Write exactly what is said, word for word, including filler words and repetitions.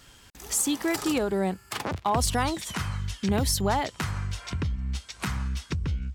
Secret deodorant. All strength, no sweat.